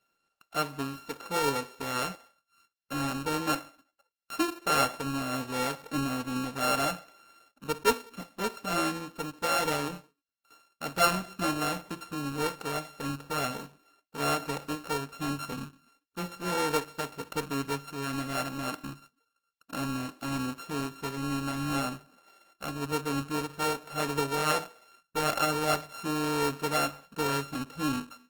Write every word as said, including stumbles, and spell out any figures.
of these deployed there, and they're not too far from where I live in Irving, Nevada. But this, this one from Friday, I balanced my life between work, rest, and play, where I get equal attention. This really looks like it could be this year in Nevada Mountain, on the, on the trees sitting near my home. I live in a beautiful part of the world where I love to get outdoors and paint.